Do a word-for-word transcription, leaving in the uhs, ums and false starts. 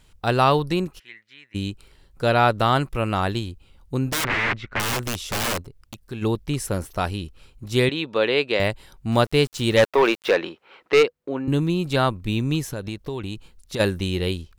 अलाउद्दीन खिलजी दी कराधान प्रणाली उं'दे रोजगार दी शायद इकलौती संस्था ही जेह्‌ड़ी बड़े गै मते चिरै धोड़ी चली ते उन्नमीं जां बीह्मीं सदी धोड़ी चलदी रेही।